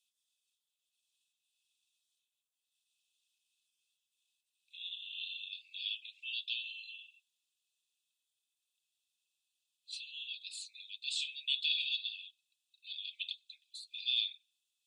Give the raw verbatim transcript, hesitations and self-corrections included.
そうですね、私も似たようなものは見たことあります。はい。